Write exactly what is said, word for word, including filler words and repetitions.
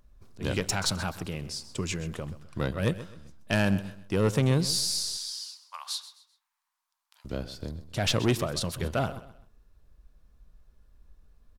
Like yeah. You get taxed on half the gains towards your income, right? Right. And the other thing is, what else? Investing. Cash out refis. Don't forget yeah. that.